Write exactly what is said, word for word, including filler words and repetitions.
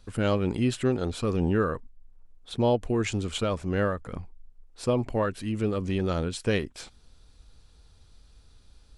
are found in eastern and southern Europe, small portions of South America, some parts even of the United States.